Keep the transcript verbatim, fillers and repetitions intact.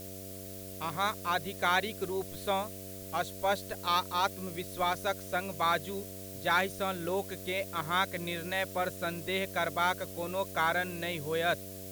अहाँ आधिकारिक रूपसँ स्पष्ट आ आत्मविश्वासक सङ्ग बाजू जाहिसँ लोककेँ अहाँक निर्णय पर संदेह करबाक कोनो कारण नहि होयत।